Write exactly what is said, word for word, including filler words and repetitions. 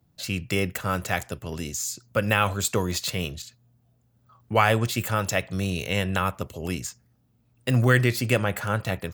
she did contact the police, but now her story's changed. Why would she contact me and not the police? And where did she get my contact information?